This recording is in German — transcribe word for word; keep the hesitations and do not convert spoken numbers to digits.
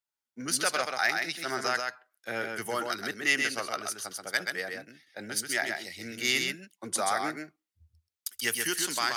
Müsste aber doch eigentlich, wenn man sagt, äh, wir wollen alle mitnehmen, das soll alles transparent werden, dann müssten wir eigentlich hingehen und sagen, ihr führt zum Beispiel